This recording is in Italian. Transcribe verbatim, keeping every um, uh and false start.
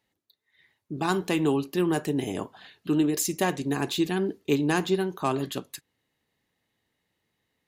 Vanta inoltre un ateneo, l'Università di Najran e il Najran College of Technology.